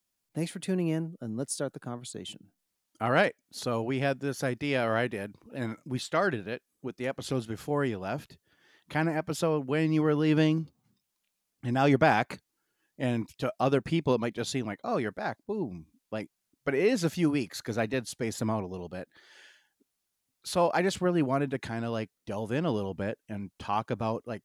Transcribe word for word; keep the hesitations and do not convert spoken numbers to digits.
Thanks for tuning in, and let's start the conversation. All right. So we had this idea, or I did, and we started it with the episodes before you left, kind of episode when you were leaving, and now you're back. And to other people, it might just seem like, oh, you're back. Boom. Like, but it is a few weeks because I did space them out a little bit. So I just really wanted to kind of like delve in a little bit and talk about like